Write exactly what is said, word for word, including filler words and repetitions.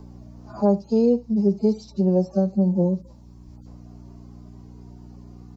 Хоккей две тысячи двадцатый год.